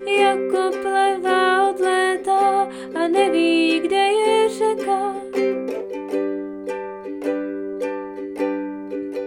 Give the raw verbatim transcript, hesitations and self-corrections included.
jako plevá od léta a neví, kde je řeka.